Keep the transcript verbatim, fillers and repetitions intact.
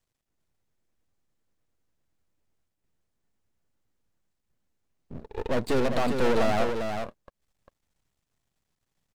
เราเจอกันตอนโตแล้ว